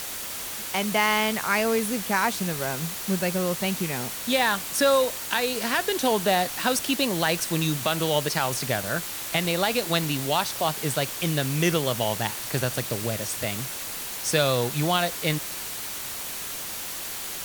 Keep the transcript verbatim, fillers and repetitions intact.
And then I always leave cash in the room with like a little thank you note. Yeah, so I have been told that housekeeping likes when you bundle all the towels together, and they like it when the washcloth is like in the middle of all that, because that's like the wettest thing. So you want it in